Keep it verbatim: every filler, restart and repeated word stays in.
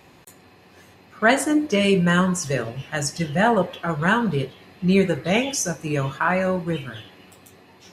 Present-day Moundsville has developed around it near the banks of the Ohio River.